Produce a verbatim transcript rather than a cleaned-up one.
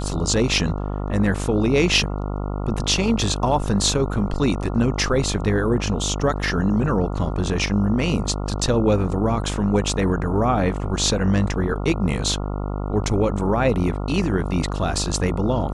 capitalization and their foliation, but the change is often so complete that no trace of their original structure and mineral composition remains to tell whether the rocks from which they were derived were sedimentary or igneous, or to what variety of either of these classes they belong.